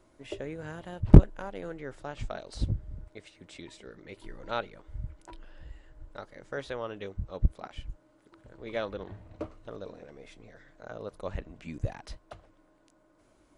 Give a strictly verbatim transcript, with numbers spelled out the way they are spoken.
to show you how to put audio into your flash files, if you choose to make your own audio. Okay, first I want to do open flash. We got a little, got a little animation here. Uh, let's go ahead and view that.